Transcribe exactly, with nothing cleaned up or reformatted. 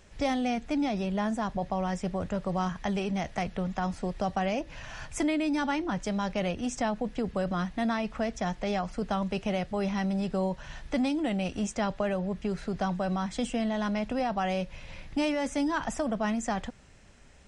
ပြန်လည်သင့်မြတ်ရေးလမ်းစာပေါ်ပေါက်လာစေဖို့အတွက်ကိုပါအလေးနဲ့တိုက်တွန်းတောင်းဆိုသွားပါတယ်။စနေနေ့ညပိုင်းမှာကျင်းပခဲ့တဲ့ Easter ဝတ်ပြုပွဲမှာနှစ်နာရီခွဲကြာတက်ရောက်ဆုတောင်းပေးခဲ့တဲ့ပုပ်ရဟန်းမင်းကြီးကိုတနင်္ဂနွေနေ့ Easter ပွဲတော်ဝတ်ပြုဆုတောင်းပွဲမှာရွှင်ရွှင်လန်းလန်းပဲတွေ့ရပါတယ်။ငယ်ရွယ်စဉ်ကအဆုတ်တစ်ပိုင်းစာ